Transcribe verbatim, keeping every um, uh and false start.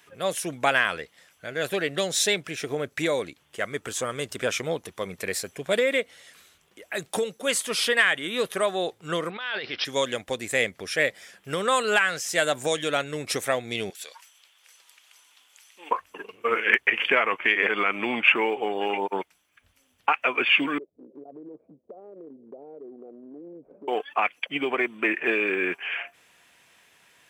Non su un banale, un allenatore non semplice come Pioli, che a me personalmente piace molto e poi mi interessa il tuo parere. Con questo scenario io trovo normale che ci voglia un po' di tempo, cioè non ho l'ansia da voglio l'annuncio fra un minuto. È chiaro che l'annuncio ah, sulla velocità nel dare un annuncio a chi dovrebbe eh,